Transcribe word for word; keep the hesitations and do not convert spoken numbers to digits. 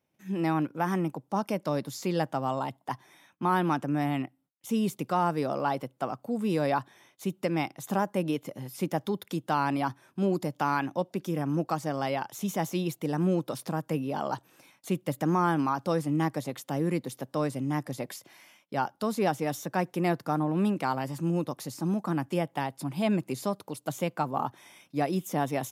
Ne on vähän niin kuin paketoitu sillä tavalla, että maailma on tämmöinen siisti kaavioon laitettava kuvio ja sitten me strategit sitä tutkitaan ja muutetaan oppikirjan mukaisella ja sisäsiistillä muutostrategialla sitten sitä maailmaa toisen näköiseksi tai yritystä toisen näköiseksi. Ja tosiasiassa kaikki ne, jotka on ollut minkäänlaisessa muutoksessa mukana, tietää, että se on hemmetin sotkusta sekavaa ja itse asiassa